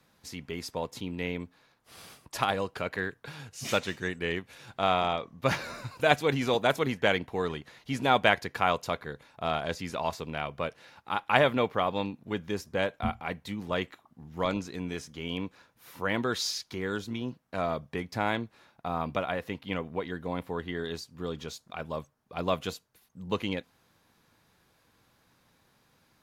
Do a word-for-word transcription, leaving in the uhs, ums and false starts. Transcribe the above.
baseball team name. Tile Cucker, such a great name. Uh, but that's what he's old. That's what he's batting poorly. He's now back to Kyle Tucker, uh, as he's awesome now. But I, I have no problem with this bet. I, I do like runs in this game. Framber scares me uh, big time. Um, but I think you know what you're going for here is really just I love I love just looking at